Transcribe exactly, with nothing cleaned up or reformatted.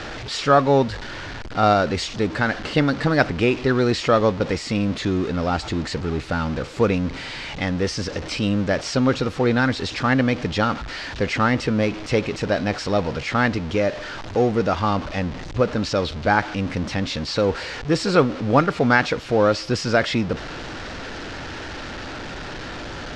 struggled. Uh, they they kind of came coming out the gate. They really struggled, but they seem to in the last two weeks have really found their footing. And this is a team that's similar to the 49ers, is trying to make the jump. They're trying to make take it to that next level. They're trying to get over the hump and put themselves back in contention. So this is a wonderful matchup for us. This is actually the